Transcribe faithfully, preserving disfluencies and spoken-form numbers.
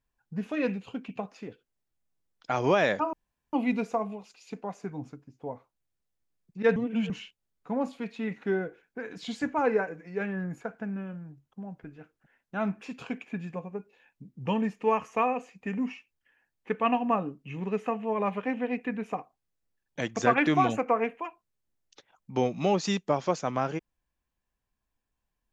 Des fois, il y a des trucs qui t'attirent. Ah ouais. J'ai envie de savoir ce qui s'est passé dans cette histoire. Il y a de louche. Comment se fait-il que... Je sais pas, il y a, il y a une certaine... Comment on peut dire? Il y a un petit truc qui te dit dans ta tête. Dans l'histoire, ça, c'était louche. C'est pas normal. Je voudrais savoir la vraie vérité de ça. Ça t'arrive pas? Exactement. Ça t'arrive pas? Bon, moi aussi, parfois, ça m'arrive.